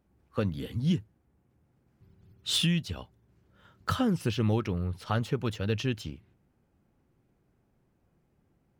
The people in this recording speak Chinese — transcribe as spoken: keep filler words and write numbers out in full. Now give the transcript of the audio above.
和粘液。须角，看似是某种残缺不全的肢体。